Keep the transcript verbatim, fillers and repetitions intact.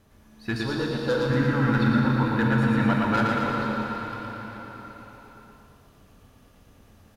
Se suele citar un libro relacionado con temas cinematográficos.